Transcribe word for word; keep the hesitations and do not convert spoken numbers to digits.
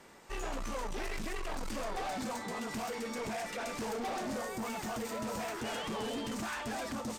Get it on the floor, get it, get it on the floor. You don't wanna party, then your ass gotta go. You don't wanna party, then your ass gotta go. You ride like a